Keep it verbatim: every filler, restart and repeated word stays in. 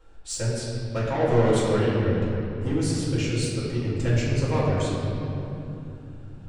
since, like all those who are ignorant, he was suspicious of the intentions of others.